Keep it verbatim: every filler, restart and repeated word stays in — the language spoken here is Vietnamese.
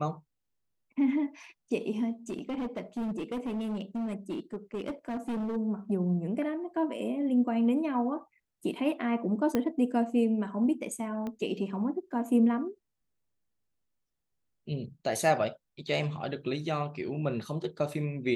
không? Chị chị có thể tập gym, chị có thể nghe nhạc, nhưng mà chị cực kỳ ít coi phim luôn, mặc dù những cái đó nó có vẻ liên quan đến nhau á. Chị thấy ai cũng có sở thích đi coi phim mà không biết tại sao chị thì không có thích coi phim lắm. Ừ, tại sao vậy? Cho em hỏi được lý do, kiểu mình không thích coi phim vì